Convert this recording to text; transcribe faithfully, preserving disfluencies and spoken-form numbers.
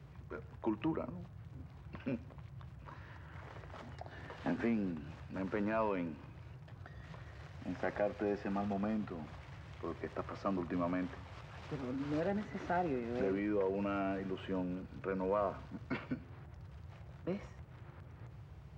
cultura, ¿no? En fin, me he empeñado en, en sacarte de ese mal momento por lo que estás pasando últimamente. Pero no era necesario, yo... Debido a una ilusión renovada. ¿Ves?